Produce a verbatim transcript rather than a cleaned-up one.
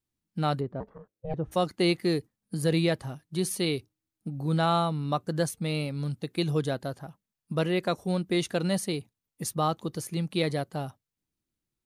ना देता था। ये तो फ़क़्त एक ज़रिया था जिससे गुनाह मक़दस में मुंतकिल हो जाता था। बर्रे का खून पेश करने से इस बात को तस्लीम किया जाता